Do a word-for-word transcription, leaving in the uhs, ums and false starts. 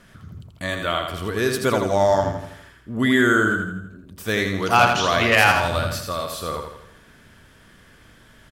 And because uh, it's been a long, weird thing with like rights yeah. and all that stuff. So